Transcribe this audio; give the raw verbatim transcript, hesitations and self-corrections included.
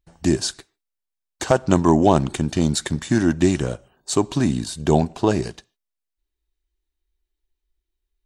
Disk. Cut number one contains computer data, so please don't play it.